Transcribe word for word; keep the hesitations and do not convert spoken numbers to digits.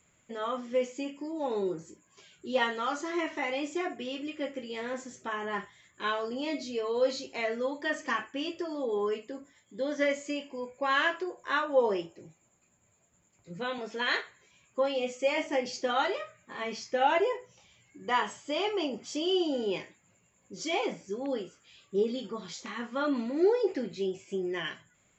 nove, versículo onze. E a nossa referência bíblica, crianças, para a aulinha de hoje é Lucas capítulo oito, dos versículos quatro ao oito. Vamos lá conhecer essa história? A história da sementinha. Jesus, ele gostava muito de ensinar.